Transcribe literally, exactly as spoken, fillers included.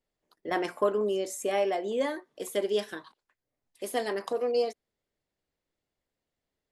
La mejor universidad de la vida es ser vieja. Esa es la mejor universidad.